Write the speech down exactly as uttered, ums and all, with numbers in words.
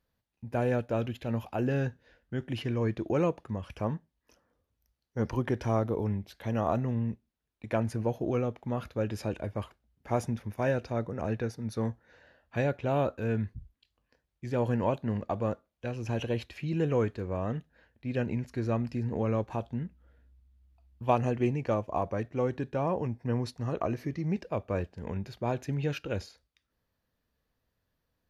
da ja dadurch dann auch alle mögliche Leute Urlaub gemacht haben, Brücketage und keine Ahnung, die ganze Woche Urlaub gemacht, weil das halt einfach passend vom Feiertag und all das und so. Ja, ja klar, ähm, ist ja auch in Ordnung, aber dass es halt recht viele Leute waren, die dann insgesamt diesen Urlaub hatten, waren halt weniger auf Arbeit Leute da und wir mussten halt alle für die mitarbeiten und das war halt ziemlicher Stress.